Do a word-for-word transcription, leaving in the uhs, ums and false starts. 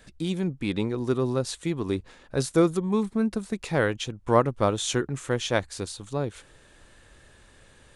even beating a little less feebly, as though the movement of the carriage had brought about a certain fresh access of life.